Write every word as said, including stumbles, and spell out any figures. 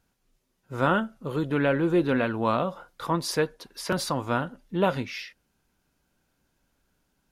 vingt rue de la Levée de la Loire, trente-sept, cinq cent vingt, La Riche